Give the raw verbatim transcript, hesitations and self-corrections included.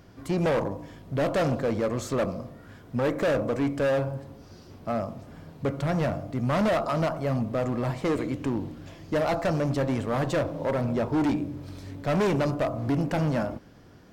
Timur datang ke Yerusalem. Mereka berita uh, bertanya di mana anak yang baru lahir itu yang akan menjadi raja orang Yahudi. Kami nampak bintangnya